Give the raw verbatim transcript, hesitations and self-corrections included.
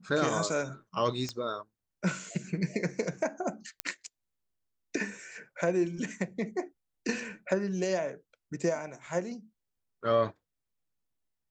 فين اوكي مثلا. عواجيز بقى. هل ال... هل اللاعب بتاعنا حالي؟ اه